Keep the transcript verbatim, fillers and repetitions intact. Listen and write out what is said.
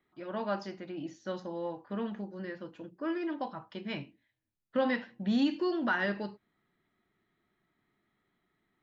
여러 가지들이 있어서 그런 부분에서 좀 끌리는 것 같긴 해. 그러면 미국 말고